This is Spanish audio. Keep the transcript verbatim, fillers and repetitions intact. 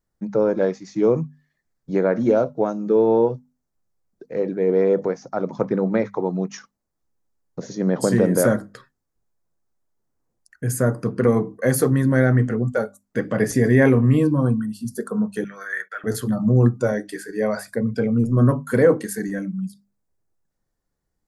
momento de la decisión llegaría cuando el bebé, pues a lo mejor tiene un mes como mucho. No sé si me dejó Sí, entender. exacto, exacto. Pero eso mismo era mi pregunta. ¿Te parecería lo mismo? Y me dijiste como que lo de tal vez una multa, que sería básicamente lo mismo. No creo que sería lo mismo.